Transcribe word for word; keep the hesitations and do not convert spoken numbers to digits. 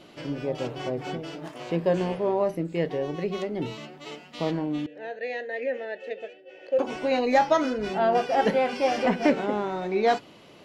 Ningeta kupaiti. Chekano kwa wasimpiata, ubiri nyama. Kono Adriana lima chepa. Ko yang liapam. Ah, Adriana. Ah, liap